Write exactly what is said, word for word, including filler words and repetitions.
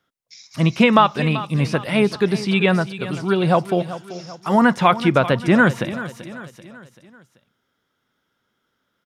And he came up and he, and he said, hey, it's good to see you again. That's, that was really helpful. I want to talk to you about that dinner thing.